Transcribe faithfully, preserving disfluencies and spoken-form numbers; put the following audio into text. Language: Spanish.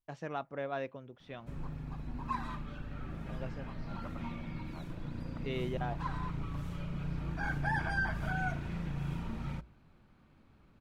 hacer la prueba de conducción. Tengo que hacer. Y ya.